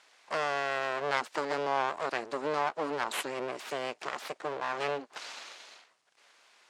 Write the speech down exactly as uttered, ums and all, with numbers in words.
nastavljamo redovno u našoj emisiji Klasiku, molim.